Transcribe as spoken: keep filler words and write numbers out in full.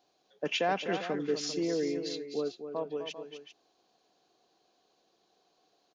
A chapter from this series was published.